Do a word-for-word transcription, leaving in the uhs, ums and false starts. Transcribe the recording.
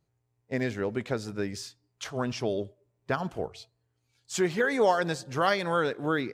in Israel because of these torrential downpours. So here you are in this dry and weary